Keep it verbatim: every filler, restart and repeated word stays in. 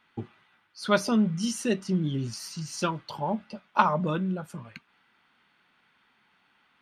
soixante-dix-sept mille six cent trente Arbonne-la-Forêt